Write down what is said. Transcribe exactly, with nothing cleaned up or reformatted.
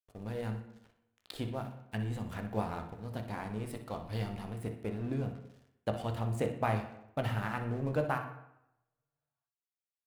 ผมพยายามคิดว่าอันนี้สำคัญกว่าผมต้องจัดการอันนี้เสร็จก่อนพยายามทำให้เสร็จเป็นเรื่องแต่พอทำเสร็จไปปัญหาอันนู้นมันก็ตัด